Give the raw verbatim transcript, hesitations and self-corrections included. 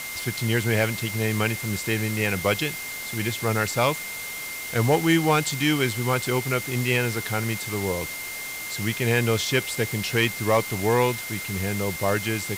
It's fifteen years we haven't taken any money from the state of Indiana budget, so we just run ourselves. And what we want to do is we want to open up Indiana's economy to the world. So we can handle ships that can trade throughout the world. We can handle barges that